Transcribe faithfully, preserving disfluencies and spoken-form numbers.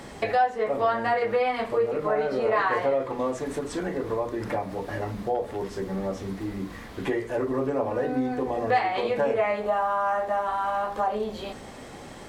Le cose può andare bene, poi ti può rigirare. Però come la sensazione che hai provato in campo era un po' forse che non la sentivi, perché ero Rodinova, l'hai vinto ma non Beh, io direi da, da Parigi.